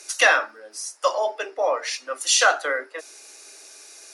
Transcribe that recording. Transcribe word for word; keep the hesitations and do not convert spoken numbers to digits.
cameras, the open portion of the shutter can